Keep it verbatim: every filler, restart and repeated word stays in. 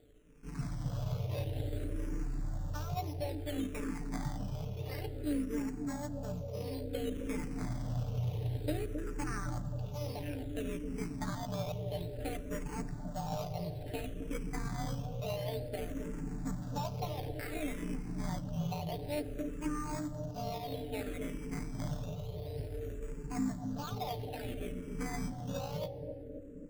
And the product is